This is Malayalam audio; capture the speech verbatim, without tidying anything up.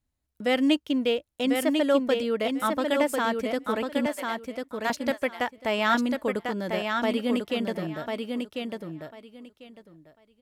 വെർണിക്കിന്റെ എൻസെഫലോപ്പതിയുടെ അപകടസാധ്യത കുറയ്ക്കുന്നതിന് നഷ്ടപ്പെട്ട തയാമിൻ കൊടുക്കുന്നത് പരിഗണിക്കേണ്ടതുണ്ട്.